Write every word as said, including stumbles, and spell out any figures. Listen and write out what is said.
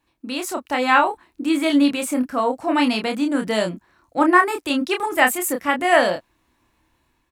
बे सप्तायाव डिजेलनि बेसेनखौ खमायनाय बायदि नुदों। अन्नानै टेंकि बुंजासे सोखादो।